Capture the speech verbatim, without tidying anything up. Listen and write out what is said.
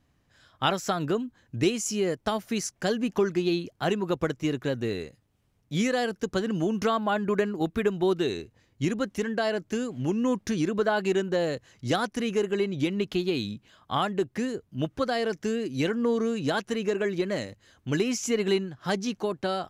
அரசாங்கம் தேசிய தஃபீஸ் கல்விக் கொள்கையை அறிமுகப்படுத்தியிருக்கிறது. ஈராயிரத்து பதிமூன்றாம் ஆண்டுடன் ஒப்பிடும்போது இருபத்தி இரண்டாயிரத்து முன்னூற்று இருபதாக இருந்த யாத்ரீகர்களின் எண்ணிக்கையை ஆண்டுக்கு முப்பதாயிரத்து இருநூறு யாத்ரீகர்கள் என மலேசியர்களின் ஹஜி கோட்டா